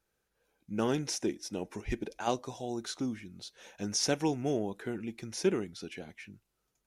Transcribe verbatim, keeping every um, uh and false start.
Nine states now prohibit alcohol exclusions, and several more are currently considering such action.